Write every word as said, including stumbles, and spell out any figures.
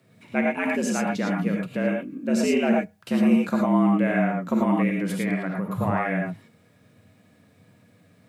like actors like Jang Hyuk, does he like can he command uh, command the industry and like require